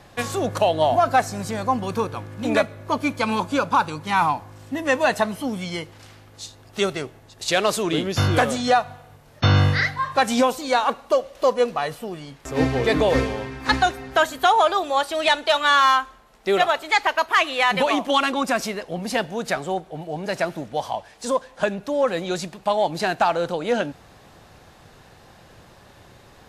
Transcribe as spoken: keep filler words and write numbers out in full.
数控哦。我甲想想的讲无妥当，应该国去监护去互拍条惊吼，你袂要来签数字的，对对。是安怎数字？家己啊，家己好死啊，啊倒倒边排数字。结果啊，都都是走火入魔，伤严重啊。 对了，真正读个歹去啊！不过一般咱讲讲，其实我们现在不是讲说，我们我们在讲赌博好，就说很多人，尤其包括我们现在大乐透，也很